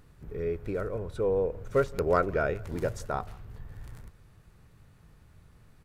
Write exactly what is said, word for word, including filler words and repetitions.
a T R O. So first, the one guy, we got stopped.